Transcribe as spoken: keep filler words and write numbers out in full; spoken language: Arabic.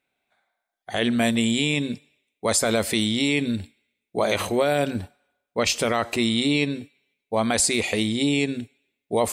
علمانيين وسلفيين وإخوان واشتراكيين ومسيحيين